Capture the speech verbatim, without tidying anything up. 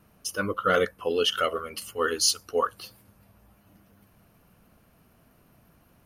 Democratic Polish government for his support.